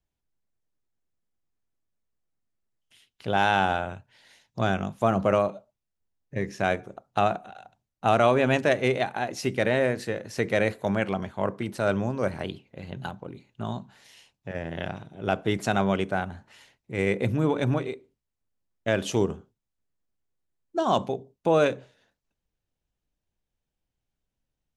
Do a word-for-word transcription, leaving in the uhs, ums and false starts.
Claro. Bueno, bueno, pero exacto. A- Ahora, obviamente, eh, ah, si querés, si, si querés comer la mejor pizza del mundo, es ahí, es en Nápoles, ¿no? Eh, la pizza napolitana. Eh, es muy, bu- es muy, el sur. No, pu- puede,